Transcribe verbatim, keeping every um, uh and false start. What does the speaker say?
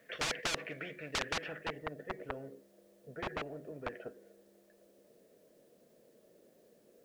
Projekte auf Gebieten der wirtschaftlichen Entwicklung, Bildung und Umweltschutz.